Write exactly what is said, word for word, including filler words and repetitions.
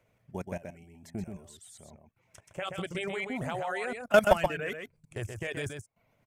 what that means. Who knows? So, Councilman Dean Wheaton, how are you? I'm fine today. It's, it's, it's,